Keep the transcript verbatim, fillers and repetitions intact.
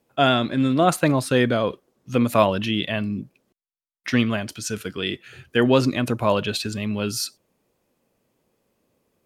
Um, and the last thing I'll say about the mythology and Dreamland specifically, there was an anthropologist. His name was